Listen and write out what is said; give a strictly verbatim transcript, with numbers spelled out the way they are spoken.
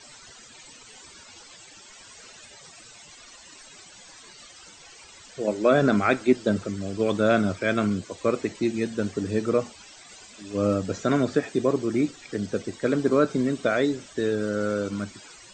والله أنا معاك جدا في الموضوع ده. أنا فعلا فكرت كتير جدا في الهجرة، وبس أنا نصيحتي برضو ليك، أنت بتتكلم دلوقتي إن أنت عايز ت- ما